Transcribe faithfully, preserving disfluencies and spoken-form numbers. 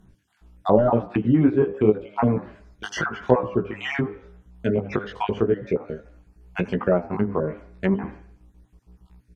Allow us to use it to bring the church closer to you and the church closer to each other. And to Christ we pray. Amen.